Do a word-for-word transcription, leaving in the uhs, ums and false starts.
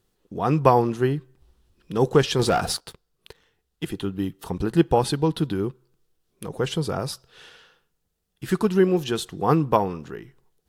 one boundary, no questions asked. If it would be completely possible to do, no questions asked. If you could remove just one boundary